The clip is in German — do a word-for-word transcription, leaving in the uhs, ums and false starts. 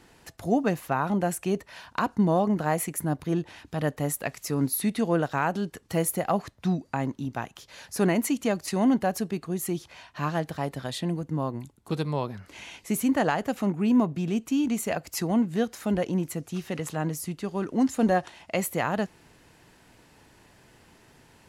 Probefahren, das geht ab morgen, dreißigsten April, bei der Testaktion Südtirol radelt, teste auch du ein E-Bike. So nennt sich die Aktion und dazu begrüße ich Harald Reiterer. Schönen guten Morgen. Guten Morgen. Sie sind der Leiter von Green Mobility. Diese Aktion wird von der Initiative des Landes Südtirol und von der S D A, der